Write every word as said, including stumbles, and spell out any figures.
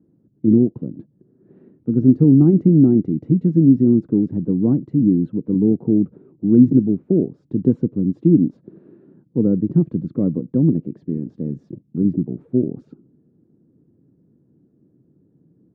in Auckland. Because until nineteen ninety, teachers in New Zealand schools had the right to use what the law called reasonable force to discipline students, although it'd be tough to describe what Dominic experienced as reasonable force.